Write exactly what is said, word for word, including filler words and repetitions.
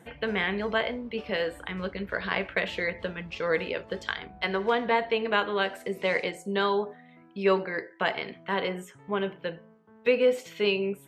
the manual button because I'm looking for high pressure the majority of the time. And the one bad thing about the Luxe is there is no yogurt button. That is one of the biggest things